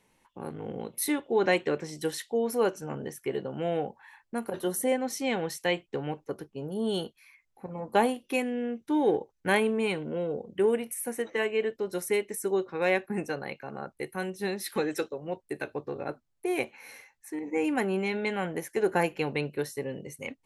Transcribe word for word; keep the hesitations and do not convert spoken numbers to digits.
あの、中高大って私女子高育ちなんですけれども、なんか女性の支援をしたいって思った時に、この外見と内面を両立させてあげると女性ってすごい輝くんじゃないかなって単純思考でちょっと思ってたことがあって、それで今にねんめなんですけど外見を勉強してるんですね。